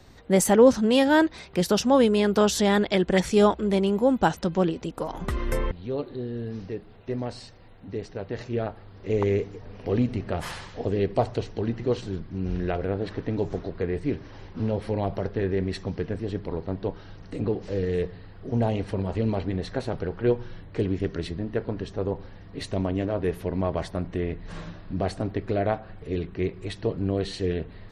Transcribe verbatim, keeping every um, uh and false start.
de Salud niegan que estos movimientos sean el precio de ningún pacto político. Yo, de temas de estrategia eh, política o de pactos políticos, la verdad es que tengo poco que decir. No forma parte de mis competencias y, por lo tanto, tengo eh, una información más bien escasa, pero creo que el vicepresidente ha contestado esta mañana de forma bastante, bastante clara el que esto no es... Eh,